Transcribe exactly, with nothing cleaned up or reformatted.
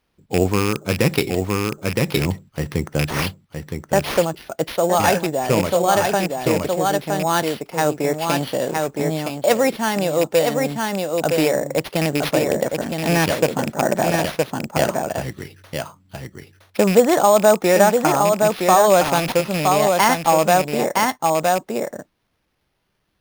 over a decade. Over a decade. You know, I think that's. You know, I think that's, that's so much fun. It's a lot. Yeah, I do that. So it's a lot of fun. So it's a lot of fun. Watch how beer changes. How beer changes. Every time you open. Every time you open a beer, it's going to be slightly different, and that's the fun part about it. That's the fun part about it. I agree. Yeah, I agree. So visit all about beer dot com. Visit all about beer. Follow us on social media. Follow us on all about beer. At all about beer.